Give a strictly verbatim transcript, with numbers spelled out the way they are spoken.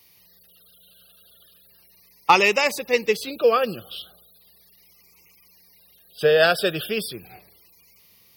A la edad de setenta y cinco años, se hace difícil